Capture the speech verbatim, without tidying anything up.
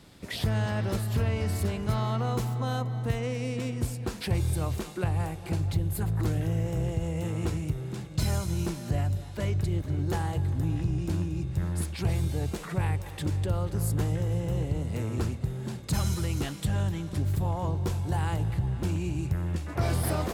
Shadows tracing all of my pace, shades of black and tints of grey. Tell me that they didn't like me, strain the crack to dull dismay, tumbling and turning to fall like me.